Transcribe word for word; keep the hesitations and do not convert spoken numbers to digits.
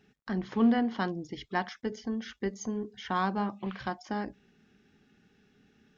An Funden fanden sich Blattspitzen, Spitzen, Schaber und Kratzer